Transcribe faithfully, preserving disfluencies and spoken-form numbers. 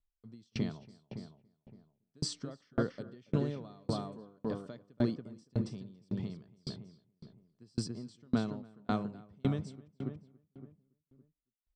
of these channels. This structure additionally allows for effectively instantaneous payments. This is instrumental for not only payments